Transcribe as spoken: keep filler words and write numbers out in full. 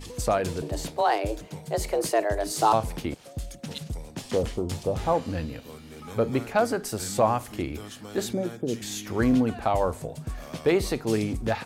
side of the display is considered a soft key. This is the help menu. But because it's a soft key, this makes it extremely powerful. Basically, the